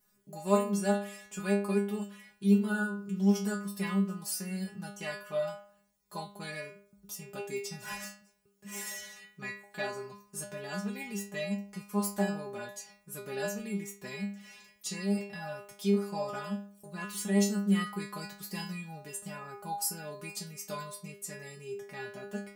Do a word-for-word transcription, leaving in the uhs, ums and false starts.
Говорим за човек, който има нужда постоянно да му се натяква колко е симпатичен. Меко казано. Забелязвали ли сте какво става обаче? Забелязвали ли сте, че а, такива хора, когато срещнат някой, който постоянно им обяснява колко са обичани, стойностни, ценени и така нататък,